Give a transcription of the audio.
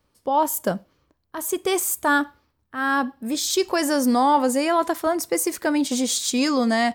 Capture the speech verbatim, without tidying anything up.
disposta a se testar, a vestir coisas novas. E aí ela tá falando especificamente de estilo, né?